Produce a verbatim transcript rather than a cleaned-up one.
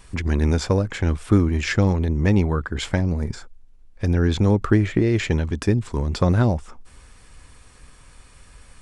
Judgment in the selection of food is shown in many workers' families, and there is no appreciation of its influence on health.